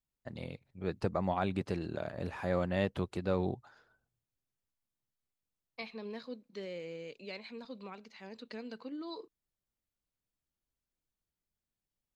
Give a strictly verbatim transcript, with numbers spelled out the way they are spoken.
يعني بتبقى معالجة ال- الحيوانات وكده و... احنا بناخد آه، يعني احنا بناخد معالجة حيوانات والكلام ده كله.